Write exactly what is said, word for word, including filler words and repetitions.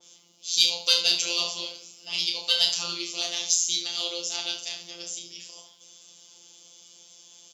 He opened the drawer for like he opened the cupboard before and I've seen like all those other things I've never seen before.